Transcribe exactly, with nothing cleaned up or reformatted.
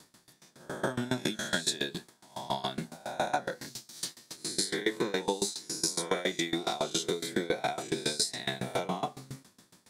permanently printed on pattern. This is great for labels. This is what I do. I'll just go through after this and cut them up.